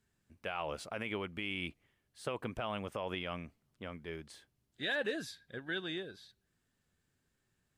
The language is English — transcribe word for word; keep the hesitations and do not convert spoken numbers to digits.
Dallas. I think it would be so compelling with all the young young dudes. Yeah, it is. It really is.